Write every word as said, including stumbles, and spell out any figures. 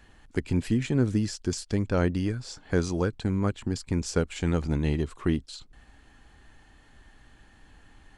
The confusion of these distinct ideas has led to much misconception of the native Creeks.